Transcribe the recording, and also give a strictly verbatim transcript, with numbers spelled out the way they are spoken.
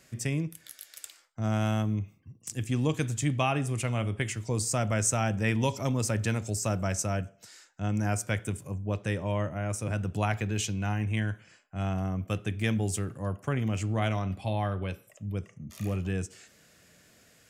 eighteen. Um, if you look at the two bodies, which I'm going to have a picture close side by side, they look almost identical side by side. Um, the aspect of, of what they are. I also had the Black Edition nine here, um, but the gimbals are, are pretty much right on par with, with what it is.